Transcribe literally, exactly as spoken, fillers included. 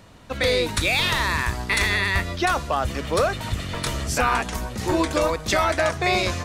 क्या बात है बर्ड? सात कूदो चौदह पे।